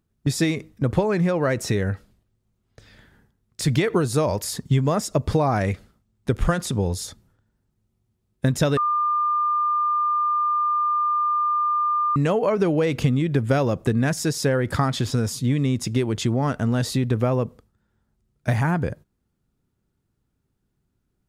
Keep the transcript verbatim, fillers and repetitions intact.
You see, Napoleon Hill writes here, to get results, you must apply the principles until they... No other way can you develop the necessary consciousness you need to get what you want unless you develop a habit.